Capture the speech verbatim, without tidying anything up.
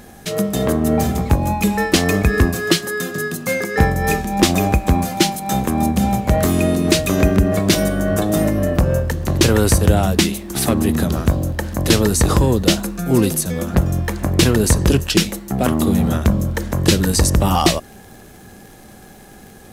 Treba da se radi fabrikama, treba da se hoda ulicama, treba da se trči parkovima, treba da se spava.